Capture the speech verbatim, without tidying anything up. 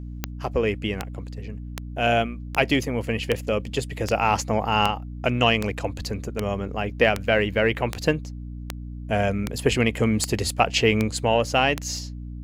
happily be in that competition. Um, I do think we'll finish fifth though, just because Arsenal are annoyingly competent at the moment. Like they are very, very competent, um, especially when it comes to dispatching smaller sides.